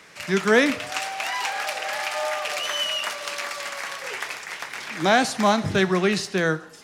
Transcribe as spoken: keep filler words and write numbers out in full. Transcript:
You agree? Last month, they released their